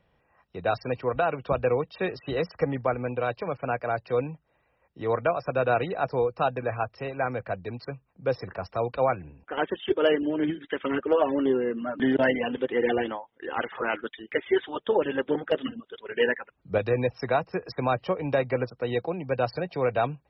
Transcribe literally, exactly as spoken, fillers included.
የዳስነች ወረዳ አርብቶ አደሮች ሲኤስ ከሚባል መንደራቸው መፈናቀላቸውን የወረዳው አስተዳዳሪ አቶ ታደለ ሀቴ ለአሜሪካ ድምጽ በስልክ አስታውቀዋል። ከአስር ሺህ በላይ መሆኑ ህዝብ ተፈናቅሎ አሁን ልዩ ኃይል ያለበት ኤሪያ ላይ ነው አርፈው ያሉት። ከሲኤስ ወጥቶ ወደ ለቦ ሙቀት ነው የመጡት ወደ ሌላ ቀበሌ። በደህንነት ስጋት ስማቸው እንዳይገለጽ ጠየቁን በዳስነች ወረዳም